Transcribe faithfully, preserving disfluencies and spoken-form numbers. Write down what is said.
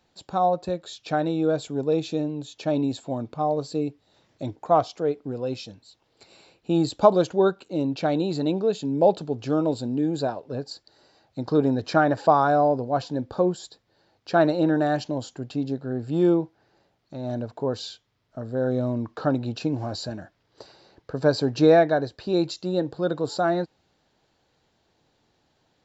politics, China-U S relations, Chinese foreign policy, and cross-strait relations. He's published work in Chinese and English in multiple journals and news outlets, including the China File, the Washington Post, China International Strategic Review, and, of course, our very own Carnegie Tsinghua Center. Professor Jia got his P H D in political science